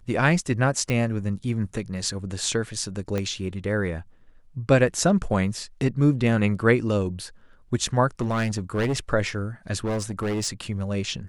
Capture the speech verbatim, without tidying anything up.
The ice did not stand with an even thickness over the surface of the glaciated area, but at some points it moved down in great lobes, which marked the lines of greatest pressure as well as the greatest accumulation.